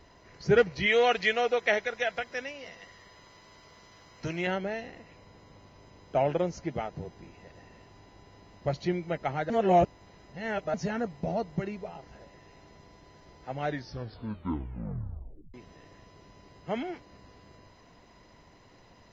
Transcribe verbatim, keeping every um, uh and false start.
सिर्फ जियो और जिनो तो कह करके अटकते नहीं है। दुनिया में टॉलरेंस की बात होती है। पश्चिम में कहा जाता है आसियान बहुत बड़ी बात है। हमारी संस्कृति हम